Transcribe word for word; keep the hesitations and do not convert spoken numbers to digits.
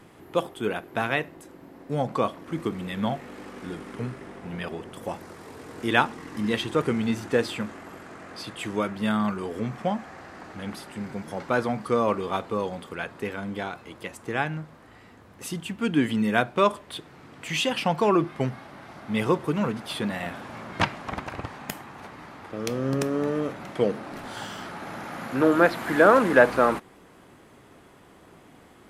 porte la Parette, ou encore plus communément, le pont numéro trois. Et là, il y a chez toi comme une hésitation. Si tu vois bien le rond-point, même si tu ne comprends pas encore le rapport entre la Teranga et Castellane, si tu peux deviner la porte, tu cherches encore le pont. Mais reprenons le dictionnaire. Pont, pont. Nom masculin du latin